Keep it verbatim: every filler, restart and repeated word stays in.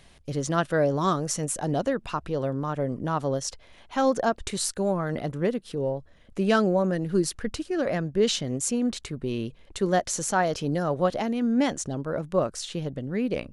It is not very long since another popular modern novelist held up to scorn and ridicule the young woman whose particular ambition seemed to be to let society know what an immense number of books she had been reading.